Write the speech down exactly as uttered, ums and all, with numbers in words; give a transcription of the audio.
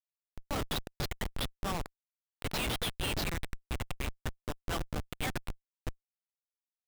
It's usually easier